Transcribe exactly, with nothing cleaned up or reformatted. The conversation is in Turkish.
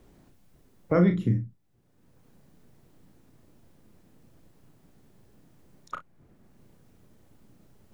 Tabii ki.